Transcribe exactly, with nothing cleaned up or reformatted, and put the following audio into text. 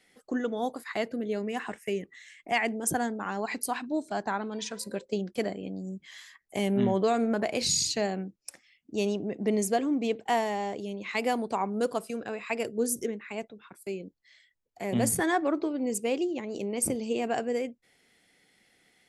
في كل مواقف حياتهم اليومية حرفيًا، قاعد مثلًا مع واحد صاحبه فتعالَ أمّا نشرب سيجارتين كده يعني، إمم. الموضوع ما بقاش يعني م بالنسبة لهم بيبقى يعني حاجة متعمقة فيهم أوي، حاجة جزء من حياتهم حرفيًا. آآ بس إمم. أنا برضه بالنسبة لي يعني الناس اللي هي بقى بدأت